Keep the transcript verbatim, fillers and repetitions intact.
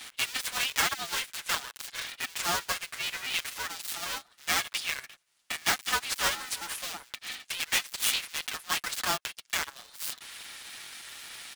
In this way, animal life develops, empowered by the greenery and fertile soil that appeared. And that's how these islands were formed, the immense achievement of microscopic animals.